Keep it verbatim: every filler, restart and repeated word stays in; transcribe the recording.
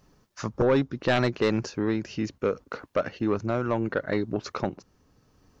The boy began again to read his book, but he was no longer able to concentrate.